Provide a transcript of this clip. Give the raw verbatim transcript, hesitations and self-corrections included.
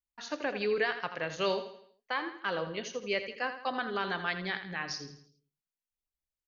Va sobreviure a presó tant a la Unió Soviètica com en l'Alemanya nazi.